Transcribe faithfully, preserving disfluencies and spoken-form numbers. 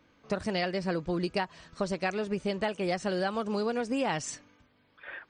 Director General de Salud Pública, José Carlos Vicente, al que ya saludamos. Muy buenos días.